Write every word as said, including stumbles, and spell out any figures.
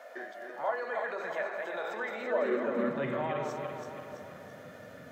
Mario Maker doesn't count. It's in the three D Mario Killer. Like, honestly.